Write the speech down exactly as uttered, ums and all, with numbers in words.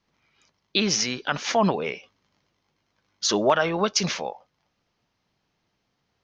Easy and fun way. So what are you waiting for?